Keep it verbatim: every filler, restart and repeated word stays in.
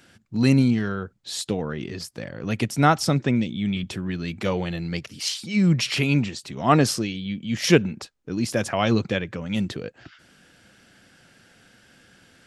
linear story is there. Like, it's not something that you need to really go in and make these huge changes to. Honestly, you you shouldn't. At least that's how I looked at it going into it.